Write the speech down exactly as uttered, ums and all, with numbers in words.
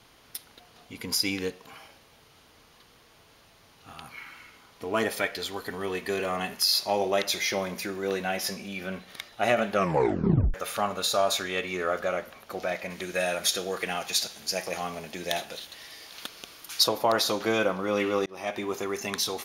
you can see that uh, the light effect is working really good on it. It's, all the lights are showing through really nice and even. I haven't done the front of the saucer yet either. I've got to go back and do that. I'm still working out just exactly how I'm going to do that, but so far so good. I'm really really happy with everything so